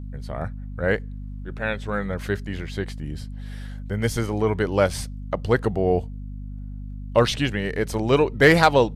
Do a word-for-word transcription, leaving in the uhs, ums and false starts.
parents are, right? Your parents were in their fifties or sixties, then this is a little bit less applicable. Or excuse me, it's a little, they have a